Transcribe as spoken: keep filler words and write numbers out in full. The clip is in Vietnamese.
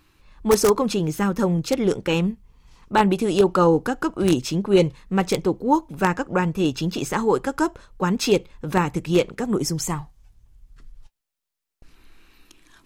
Một số công trình giao thông chất lượng kém. Ban Bí thư yêu cầu các cấp ủy chính quyền, Mặt trận Tổ quốc và các đoàn thể chính trị xã hội các cấp quán triệt và thực hiện các nội dung sau.